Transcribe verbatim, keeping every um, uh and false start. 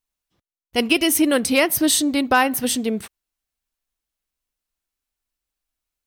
Dann geht es hin und her zwischen den beiden, zwischen dem